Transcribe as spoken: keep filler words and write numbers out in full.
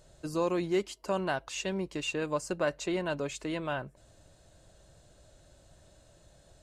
هزار و یک تا نقشه میکشه واسه بچه نداشته من.